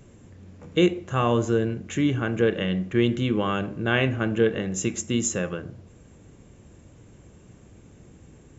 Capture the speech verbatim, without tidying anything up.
eight thousand three hundred and twenty one nine hundred and sixty seven